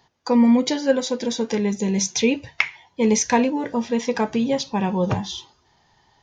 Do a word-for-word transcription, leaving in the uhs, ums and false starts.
Como muchos de los otros hoteles del Strip, el Excalibur ofrece capillas para bodas.